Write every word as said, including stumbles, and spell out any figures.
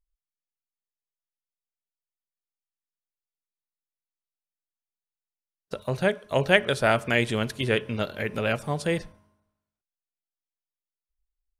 So I'll take I'll take this off. Now Zielinski's out in the out in the left hand side.